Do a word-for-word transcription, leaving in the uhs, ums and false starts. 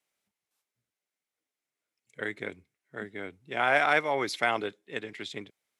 Very good. Very good. Yeah, I I've always found it it interesting